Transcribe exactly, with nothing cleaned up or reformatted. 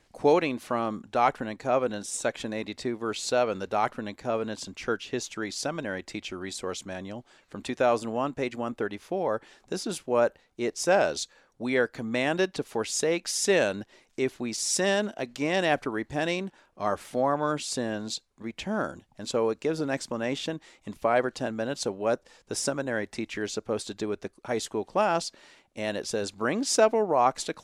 quoting from Doctrine and Covenants, section eighty-two, verse seven, the Doctrine and Covenants and Church History Seminary Teacher Resource Manual from two thousand one, page one thirty-four. This is what it says. We are commanded to forsake sin. If we sin again after repenting, our former sins return. And so it gives an explanation in five or ten minutes of what the seminary teacher is supposed to do with the high school class. And it says, bring several rocks to